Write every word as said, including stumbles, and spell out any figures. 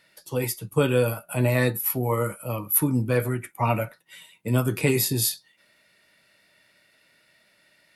place to put a, an ad for a food and beverage product. In other cases,